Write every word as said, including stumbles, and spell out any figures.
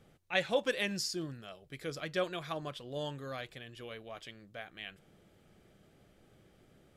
I hope it ends soon, though, because I don't know how much longer I can enjoy watching Batman.